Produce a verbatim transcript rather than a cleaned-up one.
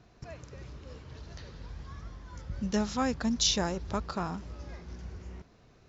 давай кончай пока